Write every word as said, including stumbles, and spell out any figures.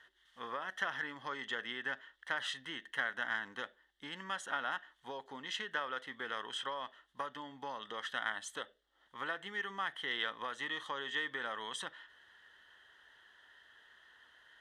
و تحریم‌های جدید تشدید کرده اند. این مسئله واکنش دولت بلاروس را به دنبال داشته است. ولادیمیر ماکی، وزیر خارجه بلاروس،